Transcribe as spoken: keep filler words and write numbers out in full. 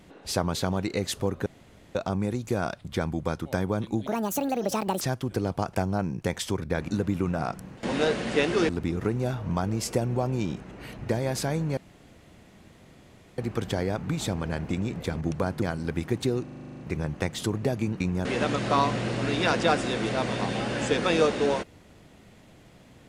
Sama-sama diekspor ke Amerika, jambu batu Taiwan ukurannya sering lebih besar dari satu telapak tangan, tekstur daging lebih lunak, lebih renyah, manis dan wangi. Daya saingnya dipercaya bisa menandingi jambu batu yang lebih kecil dengan tekstur dagingnya.